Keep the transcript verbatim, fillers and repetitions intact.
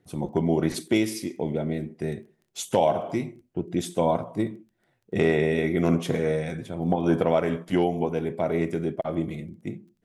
insomma con muri spessi, ovviamente storti, tutti storti, e che non c'è, diciamo, modo di trovare il piombo delle pareti o dei pavimenti.